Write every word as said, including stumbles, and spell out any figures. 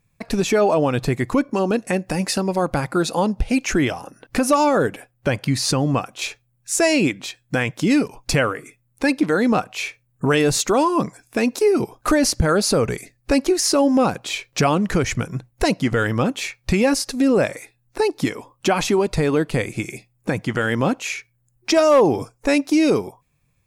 Back to the show, I want to take a quick moment and thank some of our backers on Patreon. Kazard, thank you so much. Sage, thank you. Terry, thank you very much. Rhea Strong, thank you. Chris Parasotti, thank you so much. John Cushman, thank you very much. Tiest Ville, thank you. Joshua Taylor Cahey, thank you very much. Joe, thank you.